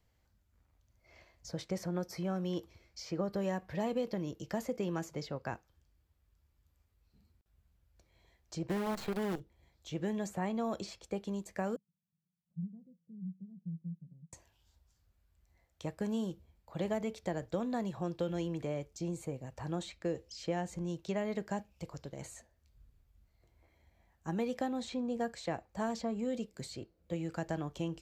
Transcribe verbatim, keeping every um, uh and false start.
そしてその強み、仕事やプライベートに活かせていますでしょうか？自分を知り、自分の才能を意識的に使う。逆に、これができたらどんなに本当の意味で人生が楽しく幸せに生きられるかってことです。アメリカの心理学者ターシャ・ユーリック氏という方の研究